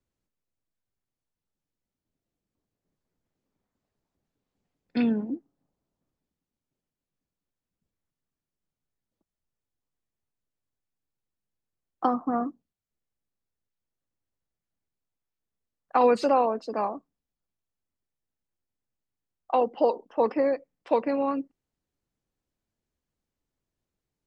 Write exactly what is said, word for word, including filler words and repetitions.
嗯。嗯哼。啊，我知道我知道。哦，Po Poke Pokemon